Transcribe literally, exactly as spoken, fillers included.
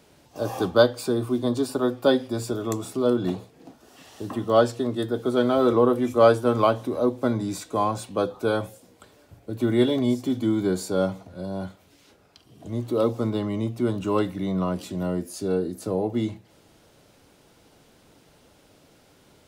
at the back. So if we can just rotate this a little slowly, that you guys can get it, because I know a lot of you guys don't like to open these cars, but uh, but you really need to do this. Uh, uh, you need to open them. You need to enjoy green lights. You know, it's uh, it's a hobby.